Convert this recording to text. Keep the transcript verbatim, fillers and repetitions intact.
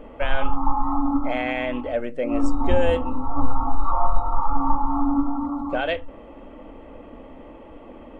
Ground, and everything is good. Got it?